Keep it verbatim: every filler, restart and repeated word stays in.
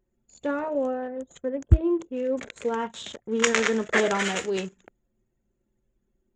Star Wars for the GameCube slash we are gonna play it on that Wii.